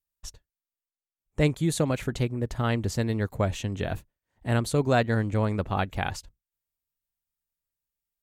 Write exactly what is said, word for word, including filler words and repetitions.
Thank you so much for taking the time to send in your question, Jeff, and I'm so glad you're enjoying the podcast.